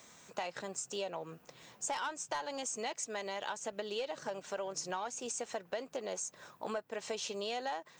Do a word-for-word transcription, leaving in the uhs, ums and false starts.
tuigend teen hom. Sy aanstelling is niks minder as 'n belediging vir ons nasie se verbintenis om 'n professionele